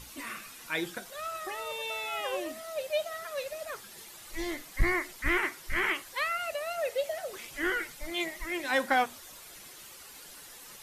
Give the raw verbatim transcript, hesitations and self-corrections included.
Aí os caras... Aí o cara...